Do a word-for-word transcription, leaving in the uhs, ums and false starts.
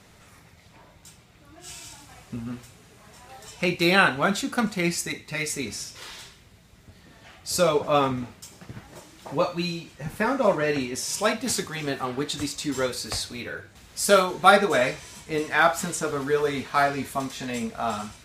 Mm-hmm. Hey Dan, why don't you come taste the, taste these? So um, what we have found already is slight disagreement on which of these two roasts is sweeter. So by the way, in absence of a really highly functioning um,